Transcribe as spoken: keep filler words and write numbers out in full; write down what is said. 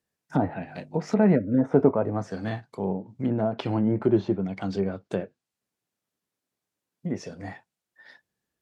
はいはいはい。オーストラリアもね、そういうとこありますよね。こう、みんな基本インクルーシブな感じがあって。いいですよね。